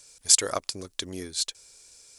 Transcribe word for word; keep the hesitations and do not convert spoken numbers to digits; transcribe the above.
Mister Upton looked amused.